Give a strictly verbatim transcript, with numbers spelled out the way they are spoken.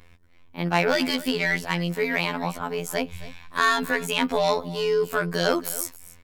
And by really good feeders, I mean for your animals, obviously. Um, for example, you, for goats,